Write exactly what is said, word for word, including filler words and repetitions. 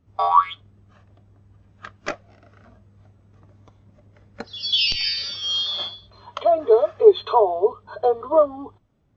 Kanga is tall and Roo